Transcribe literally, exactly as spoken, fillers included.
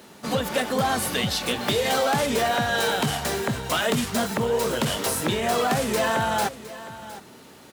Любовь, как ласточка белая, парит над городом смелая.